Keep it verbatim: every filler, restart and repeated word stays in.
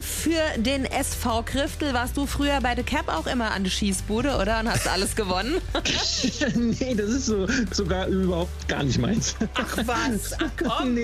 für den S V Kriftel. Warst du früher bei The Cap auch immer an der Schießbude, oder? Und hast alles gewonnen? Nee, das ist so sogar überhaupt gar nicht meins. Ach was, ach komm. Nee.